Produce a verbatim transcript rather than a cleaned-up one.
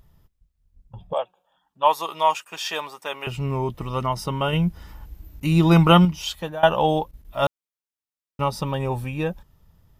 Faz parte. Nós, nós crescemos até mesmo no útero da nossa mãe e lembramos-nos, se calhar, ou a nossa mãe ouvia,